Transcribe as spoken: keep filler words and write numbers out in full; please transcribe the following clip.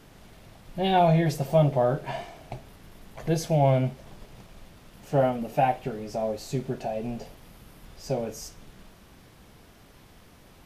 Now here's the fun part. This one from the factory is always super tightened, so it's